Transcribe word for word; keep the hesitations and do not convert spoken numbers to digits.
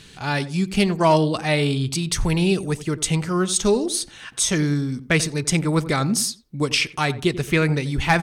Uh, you can roll a d twenty with your Tinkerer's tools to basically tinker with guns, which I get the feeling that you have